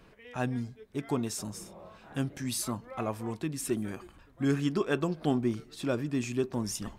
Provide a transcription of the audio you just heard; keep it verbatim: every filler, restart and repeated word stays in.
Amis et connaissances, impuissants à la volonté du Seigneur. Le rideau est donc tombé sur la vie de Juliette Onzian.